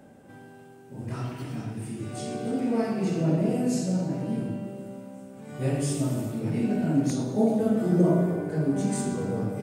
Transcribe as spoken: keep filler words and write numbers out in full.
Und da kita befehlt. Tapi lagi sebenarnya selama ini, dari selama itu, ini tentang bisa orang keluar kalau jisu keluar.